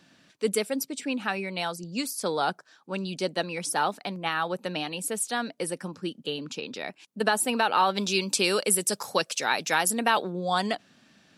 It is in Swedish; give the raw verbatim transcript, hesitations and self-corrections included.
The difference between how your nails used to look when you did them yourself and now with the Mani system is a complete game changer. The best thing about Olive and June too is it's a quick dry. It dries in about one